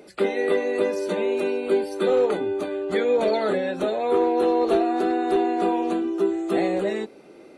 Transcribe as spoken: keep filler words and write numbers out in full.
Kiss me slow, your heart is all